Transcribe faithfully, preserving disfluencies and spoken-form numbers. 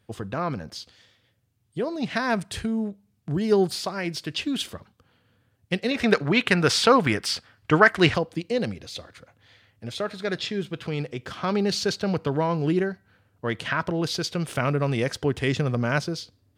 for dominance, you only have two real sides to choose from. And anything that weakened the Soviets directly helped the enemy to Sartre. And if Sartre's got to choose between a communist system with the wrong leader or a capitalist system founded on the exploitation of the masses,